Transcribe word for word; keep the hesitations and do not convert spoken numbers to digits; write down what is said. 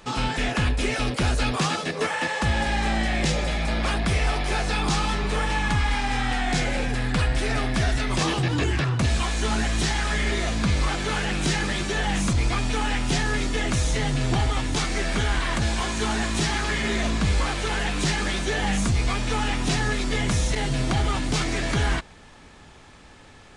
And I kill cause I'm hungry. I kill cause I'm hungry. I kill cause I'm hungry. I'm gonna carry, I'm gonna carry this. I'm gonna carry this shit on my fucking back. I'm gonna carry, I'm gonna carry this. I'm gonna carry this shit on my fucking back.